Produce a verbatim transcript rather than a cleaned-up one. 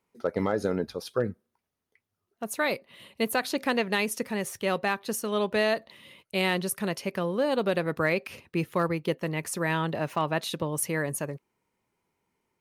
like in my zone until spring. That's right. And it's actually kind of nice to kind of scale back just a little bit and just kind of take a little bit of a break before we get the next round of fall vegetables here in Southern.